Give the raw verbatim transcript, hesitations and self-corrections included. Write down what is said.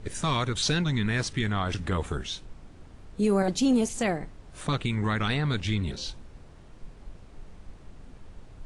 I thought of sending in espionage gophers. You are a genius, sir. Fucking right, I am a genius.